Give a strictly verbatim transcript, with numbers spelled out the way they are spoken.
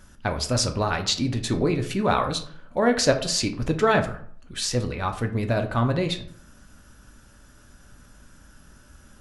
I was thus obliged either to wait a few hours or accept a seat with the driver, who civilly offered me that accommodation.